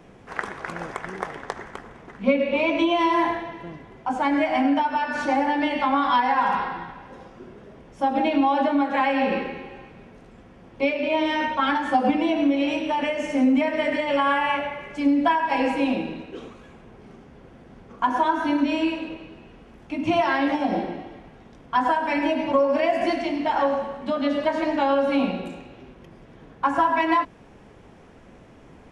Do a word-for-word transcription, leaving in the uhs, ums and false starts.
हे टे ॾींहं असांजे अहमदाबाद शहर में तव्हां आया, सभिनी मौज मचाई। टे ॾींहं पाण सभिनी मिली करे सिंधियत जे लाइ चिंता कईसीं। असां सिंधी किथे आहियूं, असां पंहिंजे प्रोग्रेस जी चिंता जो डिस्कशन कयोसीं। असां पंहिंजा